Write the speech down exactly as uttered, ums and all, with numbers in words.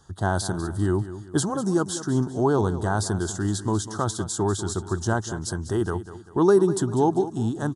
The Cass and Review is one of the upstream oil and gas industry's most trusted sources of projections and data relating to global E and